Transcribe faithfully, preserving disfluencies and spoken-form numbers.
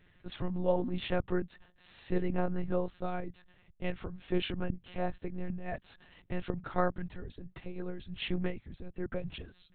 from lonely shepherds sitting on the hillsides, and from fishermen casting their nets, and from carpenters and tailors and shoemakers at their benches.